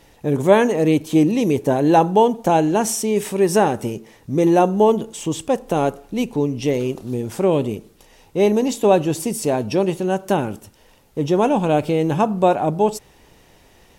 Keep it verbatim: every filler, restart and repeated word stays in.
Il-Gvern irid jillimita l-ammont tal-lassi friżati mill-ammont suspettat li jkun ġejn minn frodi. Il-Ministru għall-Ġustizzja Jonathan Attard il-ġimgħa l-oħra kien ħabbar abbozz